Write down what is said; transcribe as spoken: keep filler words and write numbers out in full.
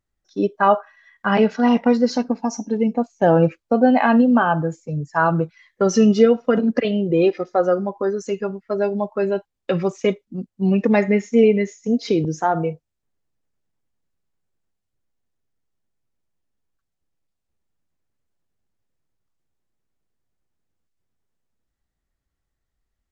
aqui e tal. Aí eu falei, ah, pode deixar que eu faço a apresentação. Eu fico toda animada, assim, sabe? Então, se um dia eu for empreender, for fazer alguma coisa, eu sei que eu vou fazer alguma coisa, eu vou ser muito mais nesse, nesse sentido, sabe?